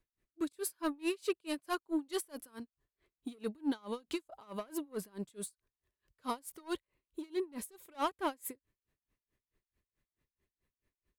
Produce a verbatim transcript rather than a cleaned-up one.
بہٕ چھس ہمیشہٕ کینژھا كوٗنجس اژان ییٚلہ بہٕ ناوٲقف آوازٕ بوزان چھس، خاص طور ییٚلہ نیصف راتھ آسہ۔